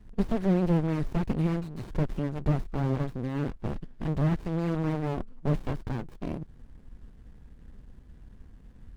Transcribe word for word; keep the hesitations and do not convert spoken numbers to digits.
Mister Green gave me a second-hand description of the desk where I was in the outfit, and directed me on my route with this Godspeed.